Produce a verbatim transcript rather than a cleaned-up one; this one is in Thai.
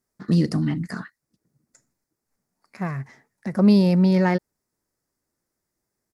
มาอยู่ตรงนั้นก่อนค่ะแต่ก็มีมีราย